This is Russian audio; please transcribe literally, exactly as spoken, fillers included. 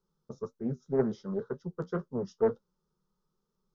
состоит в следующем. Я хочу подчеркнуть, что это